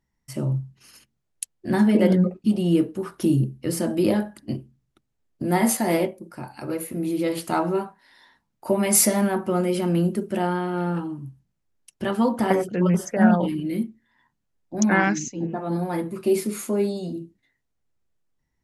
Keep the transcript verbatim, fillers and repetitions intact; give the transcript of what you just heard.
Na verdade, eu Sim. não queria, porque eu sabia, nessa época, a U F M G já estava começando o planejamento para para voltar Aula as aulas presencial. online, né? Ah, Online. Eu sim. estava no online, porque isso foi.